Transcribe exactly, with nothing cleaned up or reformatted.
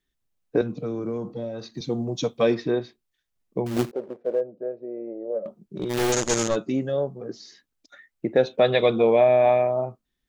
Centro de Europa, es que son muchos países con gustos diferentes y bueno, y yo creo que lo latino, pues quizá España cuando va